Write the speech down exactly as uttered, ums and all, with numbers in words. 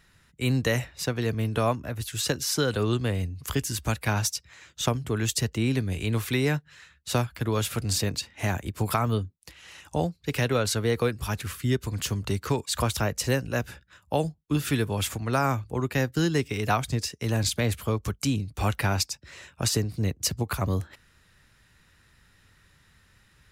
Inden da, så vil jeg minde dig om, at hvis du selv sidder derude med en fritidspodcast, som du har lyst til at dele med endnu flere, så kan du også få den sendt her i programmet. Og det kan du altså ved at gå ind på radio fire punktum d k skråstreg talentlab og udfylde vores formular, hvor du kan vedlægge et afsnit eller en smagsprøve på din podcast og sende den ind til programmet.